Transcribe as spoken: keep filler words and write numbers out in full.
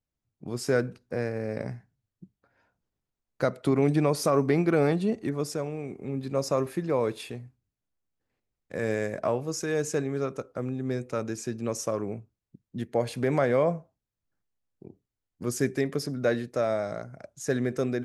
Você é, captura um dinossauro bem grande e você é um, um dinossauro filhote. É, ao você se alimentar, alimentar desse dinossauro de porte bem maior, você tem possibilidade de estar se alimentando dele